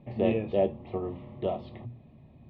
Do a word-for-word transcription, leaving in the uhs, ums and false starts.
That, yes. that sort of dusk.